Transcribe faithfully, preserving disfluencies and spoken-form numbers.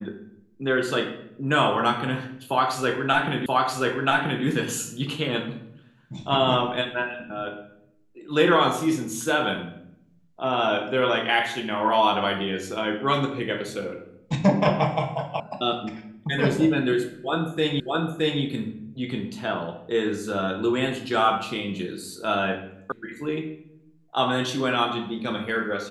there's like, no, we're not gonna. Fox is like, we're not gonna. Fox is like, we're not gonna do this. You can. Um, and then uh, later on, season seven, uh, they're like, actually, no, we're all out of ideas. Uh, run the pig episode. um, and there's even there's one thing. One thing you can you can tell is uh, Luann's job changes uh, briefly, um, and then she went on to become a hairdresser.